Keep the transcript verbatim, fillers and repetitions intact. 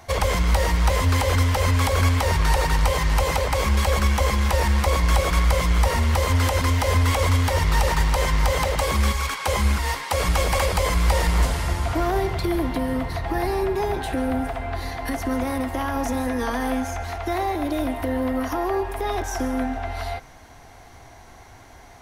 Hurts more than a thousand lies. Let it through, I hope that soon